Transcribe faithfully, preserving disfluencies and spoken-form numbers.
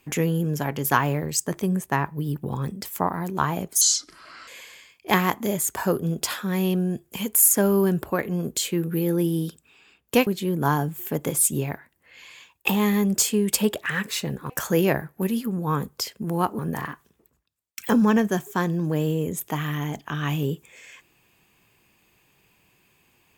dreams, our desires, the things that we want for our lives. At this potent time, it's so important to really get what you love for this year and to take action on clear. What do you want? What on that? And one of the fun ways that I